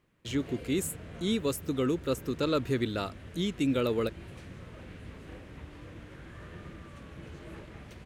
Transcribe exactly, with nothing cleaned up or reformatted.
cashew cookies, ಈ ವಸ್ತುಗಳು ಪ್ರಸ್ತುತ ಲಭ್ಯವಿಲ್ಲ, ಈ ತಿಂಗಳ ಒಳಗೆ